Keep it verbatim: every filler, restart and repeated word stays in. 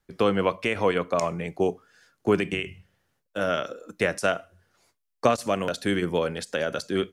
toimiva keho, joka on niin kuin kuitenkin, äh, tiedätkö, kasvanut tästä hyvinvoinnista ja tästä